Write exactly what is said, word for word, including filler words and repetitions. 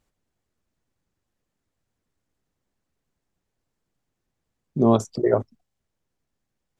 Nossa, que legal.